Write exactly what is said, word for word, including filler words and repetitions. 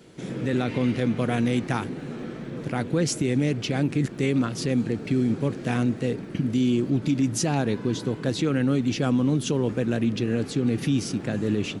della contemporaneità. Tra questi emerge anche il tema sempre più importante di utilizzare questa occasione, noi diciamo, non solo per la rigenerazione fisica delle città,